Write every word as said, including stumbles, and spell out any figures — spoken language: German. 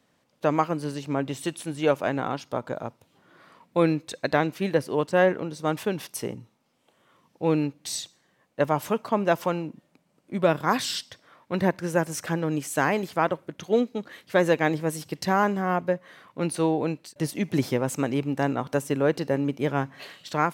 Da machen Sie sich mal, die sitzen Sie auf einer Arschbacke ab. Und dann fiel das Urteil und es waren fünfzehn. Und er war vollkommen davon überrascht und hat gesagt, es kann doch nicht sein, ich war doch betrunken, ich weiß ja gar nicht, was ich getan habe und so. Und das Übliche, was man eben dann auch, dass die Leute dann mit ihrer Strafe